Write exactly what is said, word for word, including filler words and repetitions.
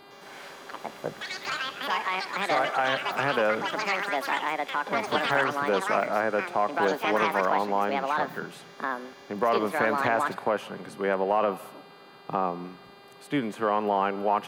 But So I, I, I, had so a, I, I had a preparing for this. I, I had a talk with one of our online this, I, I had a talk with one of our online instructors. Of, um, he brought up a fantastic question because we have a lot of um, students who are online watching.